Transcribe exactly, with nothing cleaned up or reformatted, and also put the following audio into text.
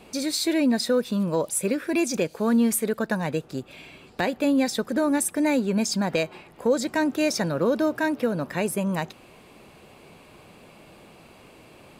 はちじゅっしゅるいの商品をセルフレジで購入することができ、売店や食堂が少ない夢洲で工事関係者の労働環境の改善が